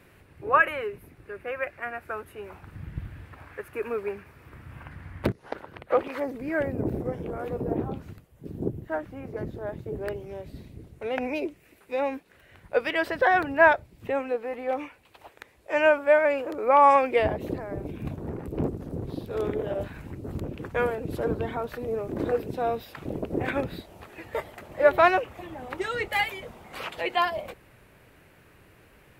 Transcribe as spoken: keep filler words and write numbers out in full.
What is your favorite N F L team? Let's get moving. Okay guys, we are in the front yard of the house. Shout out to these guys for actually letting us and letting me film a video since I have not filmed a video in a very long ass time. So yeah, we're inside of the house and you know, cousin's house. House. You found him? No, we got it. We got it.